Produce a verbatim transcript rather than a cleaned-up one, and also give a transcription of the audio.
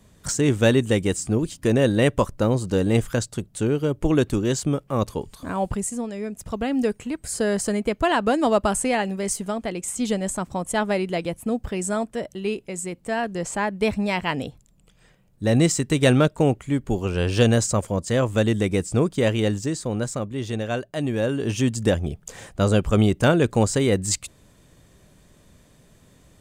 C'est Vallée de la Gatineau qui connaît l'importance de l'infrastructure pour le tourisme, entre autres. Alors, on précise, on a eu un petit problème de clip. Ce, ce n'était pas la bonne, mais on va passer à la nouvelle suivante. Alexis, Jeunesse sans frontières, Vallée de la Gatineau présente les états de sa dernière année. L'année s'est également conclue pour Jeunesse sans frontières, Vallée de la Gatineau, qui a réalisé son assemblée générale annuelle jeudi dernier. Dans un premier temps, le conseil a discuté